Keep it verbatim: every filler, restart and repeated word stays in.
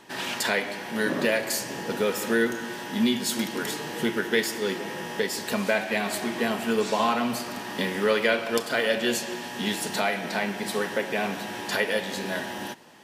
tight rear decks that go through, you need the sweepers. Sweepers basically basically come back down, sweep down through the bottoms, and if you really got real tight edges, you use the tighten. Tighten gets right back down, tight edges in there.